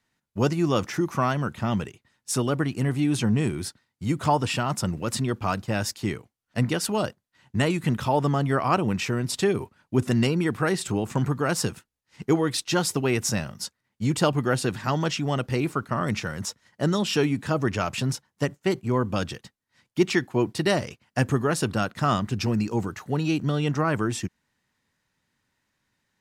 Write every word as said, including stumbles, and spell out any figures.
Whether you love true crime or comedy, celebrity interviews or news, you call the shots on what's in your podcast queue. And guess what? Now you can call them on your auto insurance too with the Name Your Price tool from Progressive. It works just the way it sounds. You tell Progressive how much you want to pay for car insurance, and they'll show you coverage options that fit your budget. Get your quote today at Progressive dot com to join the over twenty-eight million drivers who...